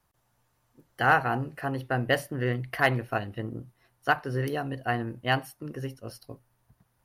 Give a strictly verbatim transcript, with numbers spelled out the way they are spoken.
Daran kann ich beim besten Willen keinen Gefallen finden, sagte Silja mit einem ernsten Gesichtsausdruck.